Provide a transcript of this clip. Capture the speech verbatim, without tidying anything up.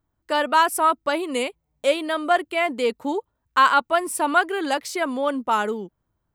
करबासँ पहिने एहि नम्बरकेँ देखू आ अपन समग्र लक्ष्य मोन पाडू।